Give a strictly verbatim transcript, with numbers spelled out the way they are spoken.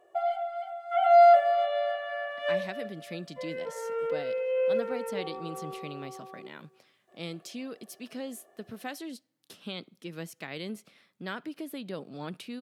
I haven't been trained to do this, but on the bright side, it means I'm training myself right now. And two, it's because the professors can't give us guidance, not because they don't want to,